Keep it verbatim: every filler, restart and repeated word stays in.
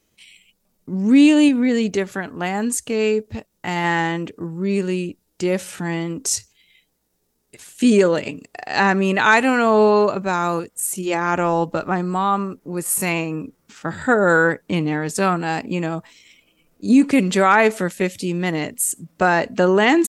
really, really different landscape and really different feeling. I mean, I don't know about Seattle, but my mom was saying for her in Arizona, you know, you can drive for fifty minutes, but the landscape